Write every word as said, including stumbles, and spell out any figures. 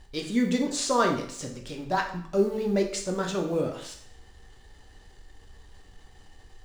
If you didn't sign it, said the king, that only makes the matter worse.